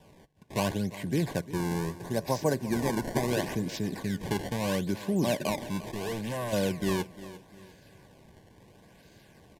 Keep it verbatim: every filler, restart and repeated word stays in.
Par un incubé, ça peut... C'est la première fois là qu'il devient à l'extérieur. C'est, c'est, c'est une pression euh, de fou. Ouais, alors, tu reviens euh, de...